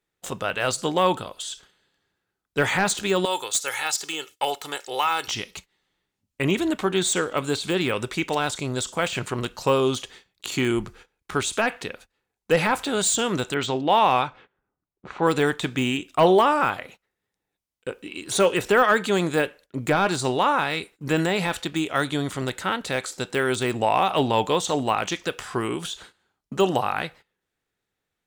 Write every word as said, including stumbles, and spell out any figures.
alphabet as the logos. There has to be a logos. There has to be an ultimate logic. And even the producer of this video, the people asking this question from the closed cube perspective, they have to assume that there's a law for there to be a lie. So if they're arguing that God is a lie, then they have to be arguing from the context that there is a law, a logos, a logic that proves the lie.